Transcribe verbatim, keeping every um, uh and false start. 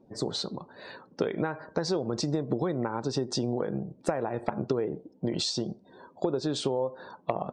做什么。对，那但是我们今天不会拿这些经文再来反对女性，或者是说呃